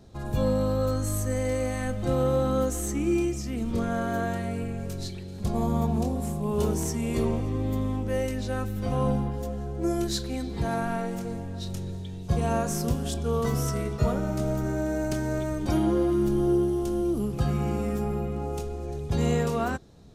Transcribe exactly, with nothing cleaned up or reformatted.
Você é doce demais, como fosse um beija-flor nos quintais, que assustou-se quando